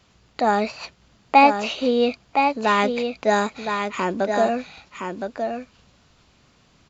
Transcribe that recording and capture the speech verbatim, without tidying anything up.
Does Betty like the hamburger? Hamburger?